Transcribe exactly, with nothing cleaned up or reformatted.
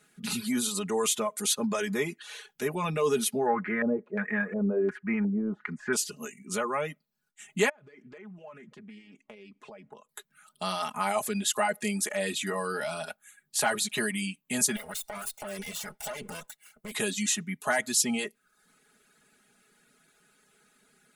used as a doorstop for somebody. They they want to know that it's more organic and, and, and that it's being used consistently. Is that right? Yeah, they, they want it to be a playbook. Uh, I often describe things as your uh, cybersecurity incident response plan is your playbook, because you should be practicing it